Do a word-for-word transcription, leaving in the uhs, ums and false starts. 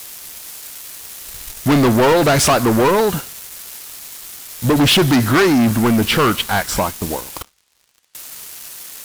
when the world acts like the world, but we should be grieved when the church acts like the world.